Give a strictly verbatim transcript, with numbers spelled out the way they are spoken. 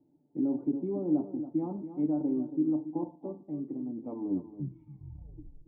El objetivo de la fusión era reducir los costos e incrementar la eficiencia.